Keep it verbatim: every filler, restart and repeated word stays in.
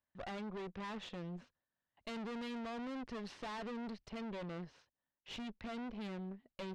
angry passions, and in a moment of saddened tenderness she penned him a